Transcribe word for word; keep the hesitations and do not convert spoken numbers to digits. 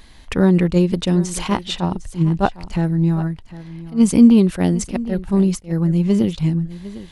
or under David Jones's hat shop in the Buck Tavern yard, and his Indian friends kept their ponies there when they visited him.